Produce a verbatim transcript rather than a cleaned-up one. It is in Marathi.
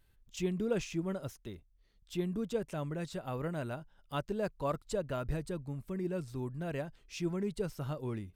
चेंडूला शिवण असते, चेंडूच्या चामड्याच्या आवरणाला आतल्या कॉर्कच्या गाभ्याच्या गुंफणीला जोडणाऱ्या शिवणीच्या सहा ओळी.